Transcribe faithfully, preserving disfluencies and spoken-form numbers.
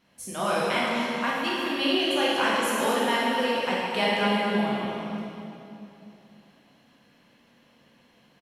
No, and I think for me, it's like I just automatically I get it done in the morning.